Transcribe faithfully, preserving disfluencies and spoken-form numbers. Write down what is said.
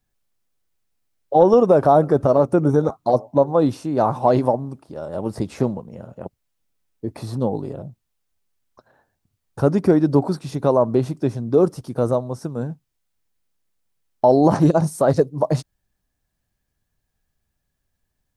Olur da kanka taraftarın üzerine atlama işi ya hayvanlık ya. Ya bu seçiyorum bunu ya. Ya öküzün oğlu ya. Kadıköy'de dokuz kişi kalan Beşiktaş'ın dört iki kazanması mı? Allah ya Silent